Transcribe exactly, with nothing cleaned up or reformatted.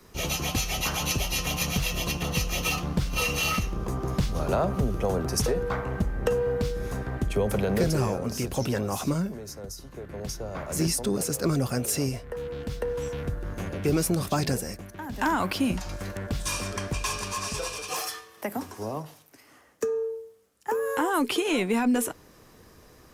Voilà, donc là on va le tester. Tu vois, en fait, la note, genau, und wir probieren nochmal. Siehst du, es ist immer noch ein C. Wir müssen noch weiter sägen. Ah, okay. D'accord. Ah, okay, wir haben das